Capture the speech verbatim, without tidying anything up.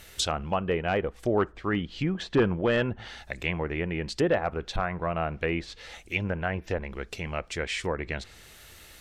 On Monday night, a four three Houston win, a game where the Indians did have the tying run on base in the ninth inning, but came up just short against